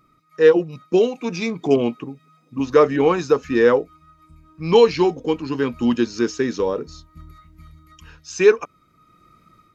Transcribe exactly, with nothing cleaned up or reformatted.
é um ponto de encontro dos Gaviões da Fiel no jogo contra o Juventude às dezesseis horas. Ser